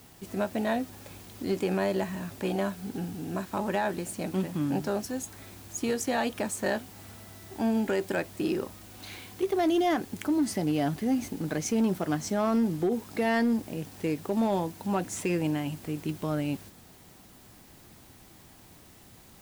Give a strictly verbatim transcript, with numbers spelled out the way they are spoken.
El sistema penal, el tema de las penas más favorables siempre. Uh-huh. Entonces, sí o sí hay que hacer un retroactivo. De esta manera, ¿cómo sería? ¿Ustedes reciben información, buscan, este, cómo, cómo acceden a este tipo de